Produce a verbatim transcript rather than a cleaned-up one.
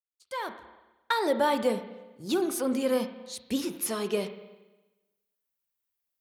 Stopp! Alle beide! Jungs und ihre Spielzeuge!